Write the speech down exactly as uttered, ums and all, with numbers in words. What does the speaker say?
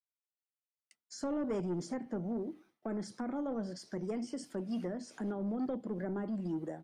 Sol haver-hi un cert tabú quan es parla de les experiències fallides en el món del programari lliure.